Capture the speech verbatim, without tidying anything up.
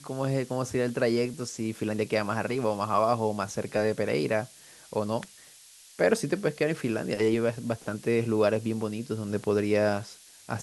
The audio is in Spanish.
cómo es, cómo sería el trayecto, si Finlandia queda más arriba o más abajo o más cerca de Pereira o no. Pero sí te puedes quedar en Finlandia, ahí hay bas- bastantes lugares bien bonitos donde podrías